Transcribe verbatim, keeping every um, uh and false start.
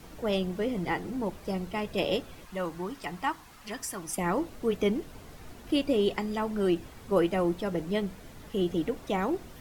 quen với hình ảnh một chàng trai trẻ, đầu búi chỏm tóc, rất xông xáo, vui tính. Khi thì anh lau người, gội đầu cho bệnh nhân, khi thì đút cháo,